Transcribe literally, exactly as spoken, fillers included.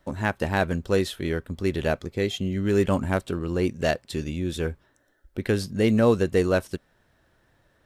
have to have in place for your completed application. You really don't have to relate that to the user, because they know that they left the